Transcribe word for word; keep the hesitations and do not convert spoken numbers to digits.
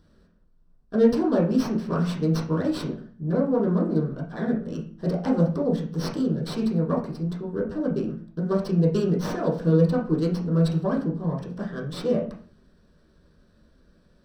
And until my recent flash of inspiration, no one among them, apparently, had ever thought of the scheme of shooting a rocket into a repeller beam and letting the beam itself hurl it upward into the most vital part of the Han ship.